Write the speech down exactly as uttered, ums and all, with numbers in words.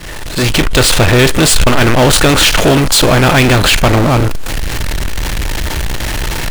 Sie gibt das Verhältnis von einem Ausgangsstrom zu einer Eingangsspannung an.